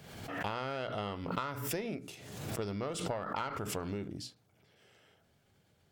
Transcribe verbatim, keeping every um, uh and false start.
I um, I think, for the most part, I prefer movies.